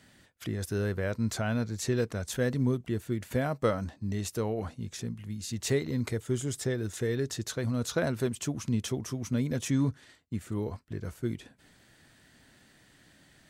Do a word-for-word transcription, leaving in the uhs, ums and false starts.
Flere steder i verden tegner det til, at der tværtimod bliver født færre børn næste år. I eksempelvis Italien kan fødselstallet falde til tre hundrede og treoghalvfems tusind i to tusind og enogtyve. I fjor blev der født